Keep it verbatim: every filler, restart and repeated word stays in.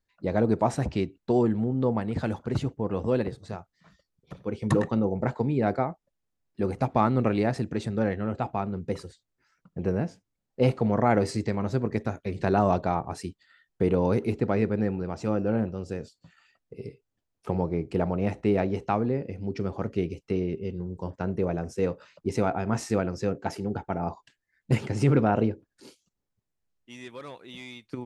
Y acá lo que pasa es que todo el mundo maneja los precios por los dólares. O sea, por ejemplo, vos cuando compras comida acá, lo que estás pagando en realidad es el precio en dólares, no lo estás pagando en pesos. ¿Entendés? Es como raro ese sistema, no sé por qué está instalado acá así. Pero e- este país depende demasiado del dólar, entonces eh, como que, que la moneda esté ahí estable es mucho mejor que, que esté en un constante balanceo. Y ese, ba- además ese balanceo casi nunca es para abajo, es casi siempre para arriba. Y de- bueno, y tu